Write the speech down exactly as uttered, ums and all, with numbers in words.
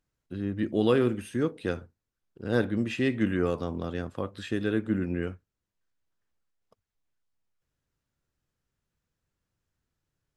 e, bir olay örgüsü yok ya. Her gün bir şeye gülüyor adamlar, yani farklı şeylere gülünüyor.